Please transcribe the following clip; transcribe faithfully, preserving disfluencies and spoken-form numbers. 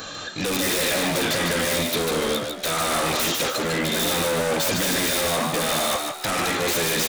non è un bel cambiamento da una città come Milano, sebbene Milano abbia tante cose